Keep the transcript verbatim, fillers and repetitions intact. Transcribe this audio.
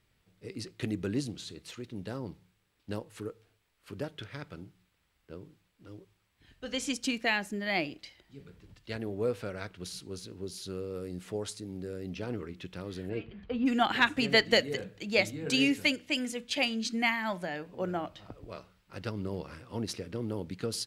is cannibalism. So it's written down. Now, for for that to happen, no, no. But this is two thousand eight. Yeah, but the, the Animal Welfare Act was was was uh, enforced in uh, in January two thousand eight. Are you not That's happy that that? Year, yes. Do later. You think things have changed now, though, or well, not? Uh, well, I don't know. I, honestly, I don't know, because